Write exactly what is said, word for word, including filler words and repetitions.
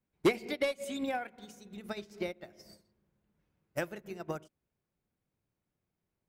Yesterday, seniority signifies status. Everything about